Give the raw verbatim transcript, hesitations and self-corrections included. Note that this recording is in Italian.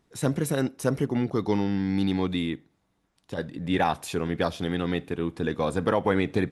Sempre, sen- sempre comunque con un minimo di, cioè, di, di razio, non mi piace nemmeno mettere tutte le cose, però puoi mettere